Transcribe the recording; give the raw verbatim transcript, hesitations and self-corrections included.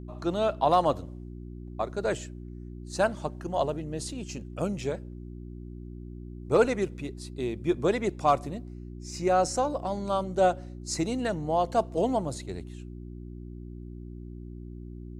hakkını alamadın. Arkadaş, sen hakkımı alabilmesi için önce böyle bir böyle bir partinin siyasal anlamda seninle muhatap olmaması gerekir.